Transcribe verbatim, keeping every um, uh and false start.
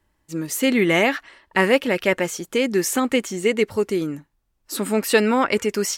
cellulaire avec la capacité de synthétiser des protéines. Son fonctionnement était aussi